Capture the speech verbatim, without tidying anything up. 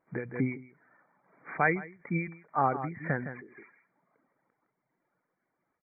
that the five teeth are the senses.